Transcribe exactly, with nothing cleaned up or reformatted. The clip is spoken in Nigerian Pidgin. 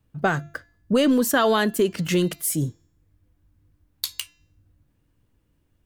back wey Musa wan take drink tea.